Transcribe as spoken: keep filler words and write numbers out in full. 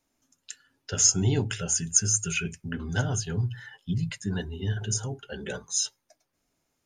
Das neoklassizistische Gymnasium liegt in der Nähe des Haupteingangs.